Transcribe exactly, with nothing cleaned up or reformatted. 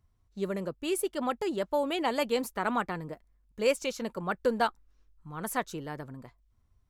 இவனுங்க பிசிக்கு மட்டும் எப்பவுமே நல்ல கேம்ஸ் தர மாட்டானுங்க, பிளேஸ்டேஷனுக்கு மட்டும் தான். மனசாட்சி இல்லாதவனுங்க.